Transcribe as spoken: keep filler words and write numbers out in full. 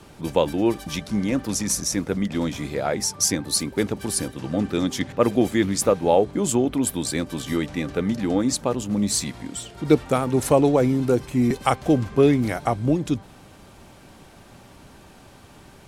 do valor de quinhentos e sessenta milhões de reais, sendo cinquenta por cento do montante para o governo estadual e os outros duzentos e oitenta milhões para os municípios. O deputado falou ainda que acompanha há muito tempo